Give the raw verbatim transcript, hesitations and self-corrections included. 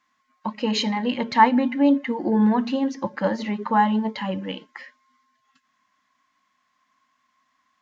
Occasionally, a tie between two or more teams occurs, requiring a tie break.